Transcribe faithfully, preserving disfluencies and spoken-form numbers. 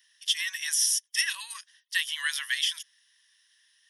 Chin is still taking reservations